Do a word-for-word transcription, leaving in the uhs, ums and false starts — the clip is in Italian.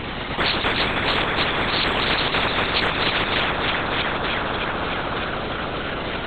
Questa dimensione